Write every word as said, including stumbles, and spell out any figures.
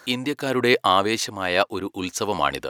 ഇന്ത്യക്കാരുടെ ആവേശമായ ഒരു ഉത്സവമാണിത്.